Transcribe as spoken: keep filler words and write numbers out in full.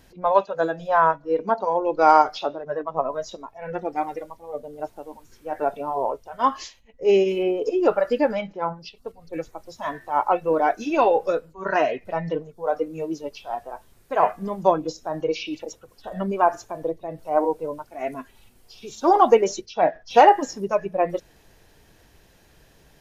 prima volta dalla mia dermatologa, cioè dalla mia dermatologa, insomma, ero andata da una dermatologa che mi era stato consigliato la prima volta, no? E, e io praticamente a un certo punto le ho fatto, senta, allora, io eh, vorrei prendermi cura del mio viso, eccetera, però non voglio spendere cifre, spro- cioè non mi va di spendere trenta euro per una crema. Ci sono delle, si- cioè, c'è la possibilità di prendersi